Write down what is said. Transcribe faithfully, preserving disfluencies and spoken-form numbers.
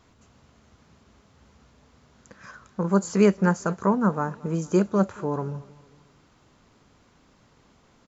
вот свет на сапронова везде платформу